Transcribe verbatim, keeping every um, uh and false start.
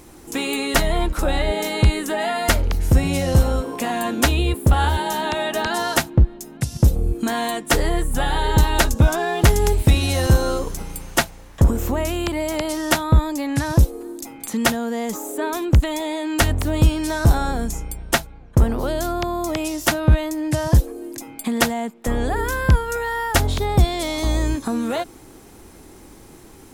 Feeling crazy for you, got me fired up. My desire burning for you. We've waited long enough to know there's something between us. When will we surrender and let the love rush in? I'm ready.